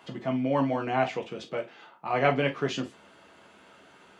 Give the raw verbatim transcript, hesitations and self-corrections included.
to become more and more natural to us. But like I've been a Christian